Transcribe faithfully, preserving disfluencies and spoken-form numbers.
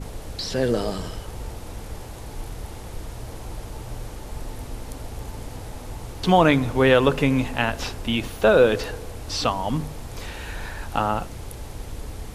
Selah. This morning we are looking at the third psalm. Uh,